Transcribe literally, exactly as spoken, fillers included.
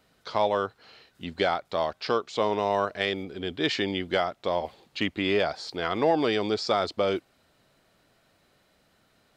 color. You've got uh, chirp sonar, and in addition, you've got uh, G P S. Now, normally on this size boat,